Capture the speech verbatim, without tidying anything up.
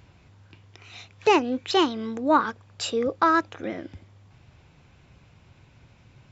Then Jane walked to Odd's room.